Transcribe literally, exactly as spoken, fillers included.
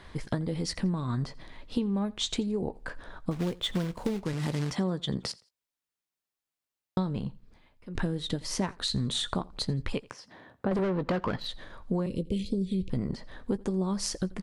with under his command, he marched to York, of which when Colgrin had intelligence, army, composed of Saxons, Scots, and Picts, by the river Douglas, where a battle happened, with the loss of the